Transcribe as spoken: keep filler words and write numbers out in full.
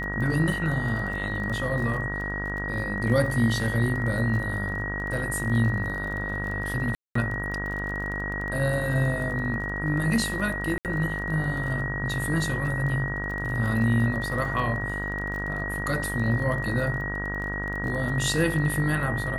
بما ان احنا يعني ما شاء الله آه، دلوقتي شغالين بقالنا ثلاث سنين آه، خدمة عملاء. آم، ما جاش في بالك كده ان احنا نشوف لنا شغلانة تانية؟ يعني انا بصراحة آه، فكرت في الموضوع كده ومش شايف ان في مانع بصراحة.